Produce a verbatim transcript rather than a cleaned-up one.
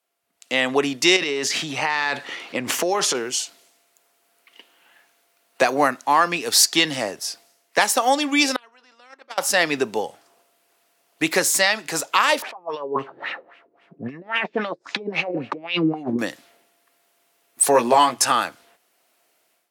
And what he did is he had enforcers that were an army of skinheads. That's the only reason I really learned about Sammy the Bull. Because Sammy, because I followed national skinhead gang movement for a long time.